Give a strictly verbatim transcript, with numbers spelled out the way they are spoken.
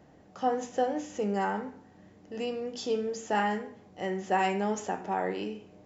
Constance Singam Lim Kim San and Zainal Sapari